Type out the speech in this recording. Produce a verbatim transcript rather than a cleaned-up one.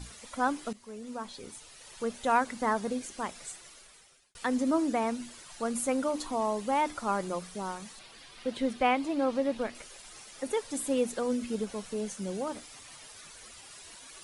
a clump of green rushes with dark velvety spikes, and among them one single tall red cardinal flower, which was bending over the brook, as if to see its own beautiful face in the water.